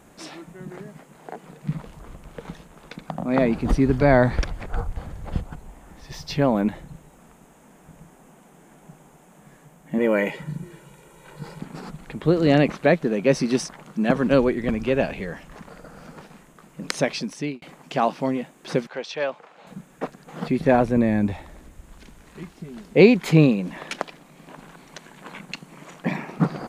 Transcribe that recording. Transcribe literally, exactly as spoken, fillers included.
Oh yeah, you can see the bear. Just chilling. Anyway, completely unexpected. I guess you just never know what you're going to get out here. In Section C, California, Pacific Crest Trail, two thousand eighteen.